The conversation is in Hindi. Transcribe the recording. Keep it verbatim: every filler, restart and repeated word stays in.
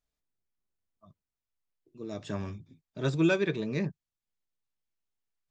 गुलाब जामुन। रसगुल्ला भी रख लेंगे।